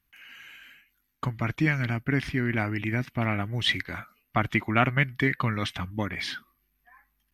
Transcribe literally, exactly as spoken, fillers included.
Compartían el aprecio y la habilidad para la música, particularmente con los tambores.